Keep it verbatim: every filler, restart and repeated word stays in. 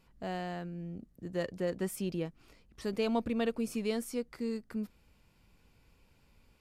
um, da, da, da Síria. E, portanto, é uma primeira coincidência que, que me